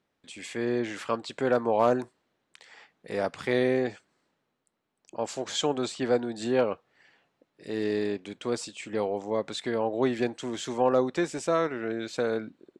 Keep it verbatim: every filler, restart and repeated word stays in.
Tu fais, je lui ferai un petit peu la morale. Et après, en fonction de ce qu'il va nous dire, et de toi si tu les revois, parce que en gros ils viennent tout, souvent là où t'es, c'est ça, le- ça-